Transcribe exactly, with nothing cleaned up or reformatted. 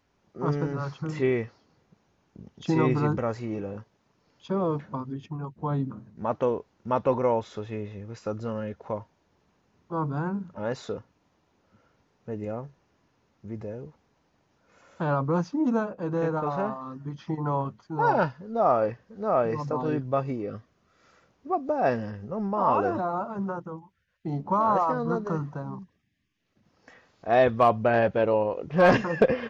Mm, Aspetta, c'è sì, vicino sì, sì, Bra- Brasile. c'è qua, vicino qua. i- Mato, Mato Grosso, sì, sì, questa zona di qua. Va bene. Adesso vediamo, video. Era Brasile ed Che cos'è? era vicino, no, Eh, dai, dai, Stato di Dubai. Bahia. Va bene, non No, male. è andato. Sì, Dai, qua siamo brutto andati. il tempo. Eh, vabbè, però. Aspetta.